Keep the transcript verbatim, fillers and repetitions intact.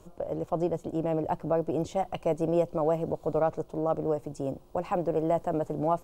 لفضيلة الإمام الأكبر بإنشاء أكاديمية مواهب وقدرات للطلاب الوافدين، والحمد لله تمت الموافقة